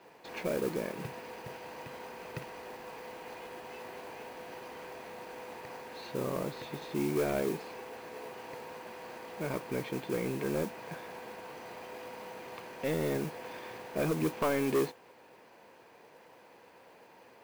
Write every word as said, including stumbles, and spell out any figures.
Let's try it again. So as you see guys, I have connection to the internet, and I hope you find this